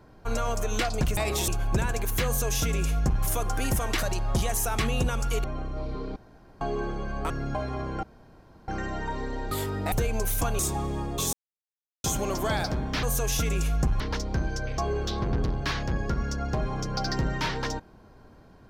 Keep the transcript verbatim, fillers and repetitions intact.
I don't know if they love me, cause they just nah, nigga feel so shitty. Fuck beef, I'm cutty. Yes, I mean I'm idiot. They move funny. Just, just wanna rap. Feel so shitty.